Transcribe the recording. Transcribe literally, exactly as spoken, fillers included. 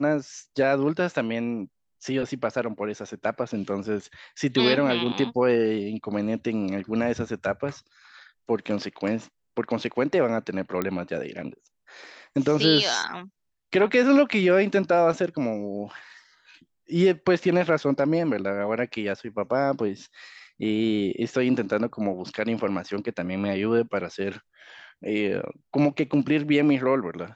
ya adultas también sí o sí pasaron por esas etapas, entonces si tuvieron uh-huh. algún tipo de inconveniente en alguna de esas etapas, por, consecuen- por consecuente van a tener problemas ya de grandes. Entonces, sí, uh... creo que eso es lo que yo he intentado hacer como... Y pues tienes razón también, ¿verdad? Ahora que ya soy papá, pues y estoy intentando como buscar información que también me ayude para hacer, eh, como que cumplir bien mi rol, ¿verdad?